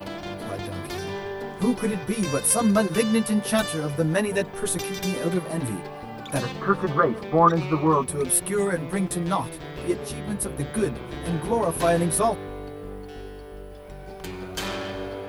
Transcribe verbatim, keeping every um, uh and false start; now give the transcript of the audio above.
cried Don Quixote. Who could it be but some malignant enchanter of the many that persecute me out of envy? That accursed race born into the world to obscure and bring to naught the achievements of the good and glorify and exalt